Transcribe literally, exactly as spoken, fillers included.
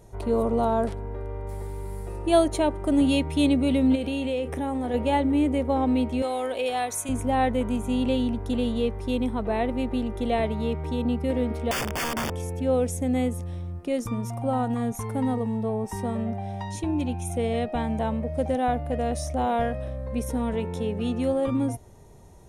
bekliyorlar. Yalı Çapkını yepyeni bölümleriyle ekranlara gelmeye devam ediyor. Eğer sizler de diziyle ilgili yepyeni haber ve bilgiler, yepyeni görüntüler almak istiyorsanız gözünüz kulağınız kanalımda olsun. Şimdilik ise benden bu kadar arkadaşlar. Bir sonraki videolarımızda